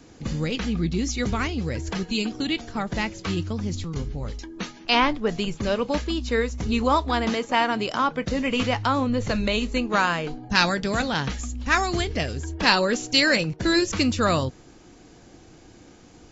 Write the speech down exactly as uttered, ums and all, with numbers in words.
Greatly reduce your buying risk with the included Carfax Vehicle History Report. And with these notable features, you won't want to miss out on the opportunity to own this amazing ride. Power door locks, power windows, power steering, cruise control.